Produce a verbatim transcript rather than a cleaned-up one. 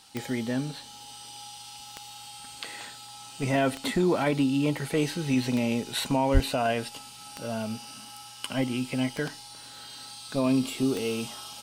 three DIMMs. We have two I D E interfaces using a smaller sized um, I D E connector going to a